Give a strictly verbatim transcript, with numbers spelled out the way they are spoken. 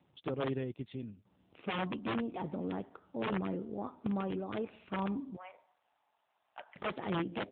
रहिरहेकी छिन्। From beginning, I don't like all my my life from when because I get